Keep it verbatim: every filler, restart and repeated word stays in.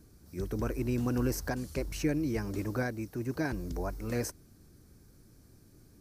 YouTuber ini menuliskan caption yang diduga ditujukan buat Les